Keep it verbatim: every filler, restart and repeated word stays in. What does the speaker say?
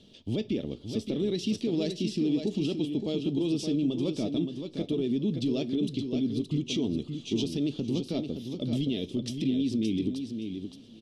Во-первых, со стороны российской власти и силовиков уже поступают угрозы самим адвокатам, которые ведут дела крымских политзаключенных. Уже самих адвокатов обвиняют в экстремизме или в экстремизме.